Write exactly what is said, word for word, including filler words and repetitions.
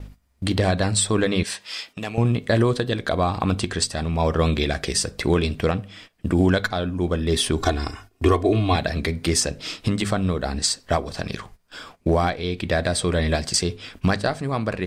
Gidaadaan Soolaniif namoonni dhaloota jalqabaa amantii kiristaanummaa warra wangeelaa keessatti waliin turan duula qaalluu balleessuu kana dura bu'ummaadhaan gaggeessan injifannoodhaanis raawwataniiru. Waa'ee gidaadaa Soolan ilaalchisee macaafni waan barreeffame